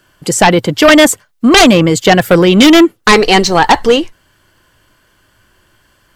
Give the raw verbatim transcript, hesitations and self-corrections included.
decided to join us. My name is Jennifer Lee Noonan. I'm Angela Epley.